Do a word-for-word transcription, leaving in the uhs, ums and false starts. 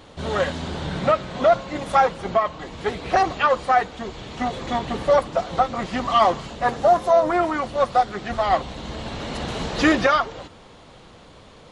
Not, not inside Zimbabwe. They came outside to, to, to, to force that regime out. And also we will force that regime out. Chinja.